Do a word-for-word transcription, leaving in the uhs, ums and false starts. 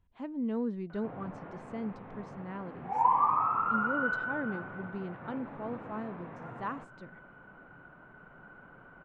Heaven knows we don't want to descend to personalities, and your retirement would be an unqualifiable disaster.